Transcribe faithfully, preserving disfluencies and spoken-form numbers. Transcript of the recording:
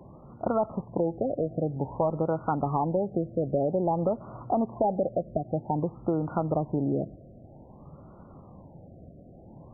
Er werd gesproken over het bevorderen van de handel tussen beide landen en het verder opzetten van de steun van Brazilië.